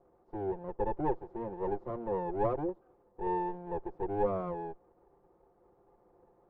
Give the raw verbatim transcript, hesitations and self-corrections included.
Sí, en operativos se siguen realizando diarios, en lo que sería... Eh,